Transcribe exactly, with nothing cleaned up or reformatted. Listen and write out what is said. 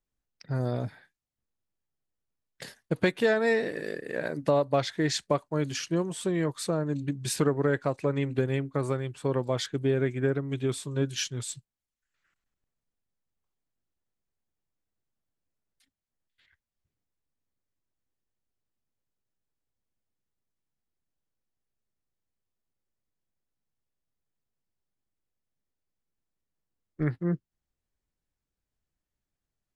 Ha. E peki yani, e, yani daha başka iş bakmayı düşünüyor musun, yoksa hani bir, bir süre buraya katlanayım, deneyim kazanayım, sonra başka bir yere giderim mi diyorsun, ne düşünüyorsun? Hı hı.